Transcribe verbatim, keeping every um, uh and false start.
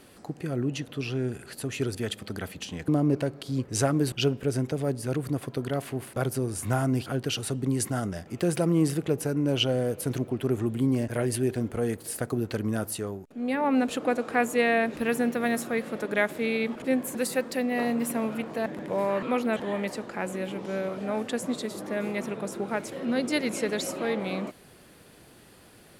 Kupia ludzi, którzy chcą się rozwijać fotograficznie. Mamy taki zamysł, żeby prezentować zarówno fotografów bardzo znanych, ale też osoby nieznane. I to jest dla mnie niezwykle cenne, że Centrum Kultury w Lublinie realizuje ten projekt z taką determinacją. Miałam na przykład okazję prezentowania swoich fotografii, więc doświadczenie niesamowite, bo można było mieć okazję, żeby no, uczestniczyć w tym, nie tylko słuchać, no i dzielić się też swoimi.